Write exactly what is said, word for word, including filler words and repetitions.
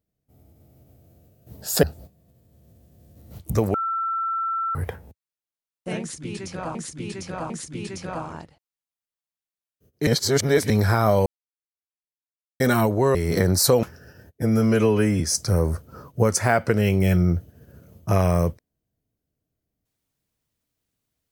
Say the word. Thanks be to God. Thanks be to God. Thanks be to God. It's just interesting how in our world and so in the Middle East of what's happening in uh,